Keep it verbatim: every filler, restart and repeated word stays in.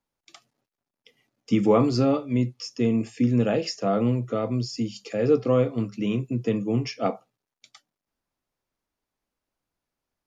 Die Wormser mit den vielen Reichstagen gaben sich kaisertreu und lehnten den Wunsch ab.